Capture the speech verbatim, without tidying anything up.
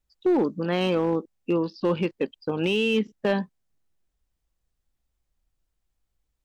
tudo, né? Eu, eu sou recepcionista.